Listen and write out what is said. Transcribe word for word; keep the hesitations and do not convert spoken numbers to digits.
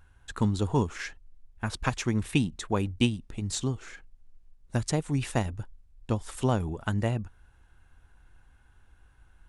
comes a hush, as pattering feet wade deep in slush, that every Feb doth flow and ebb.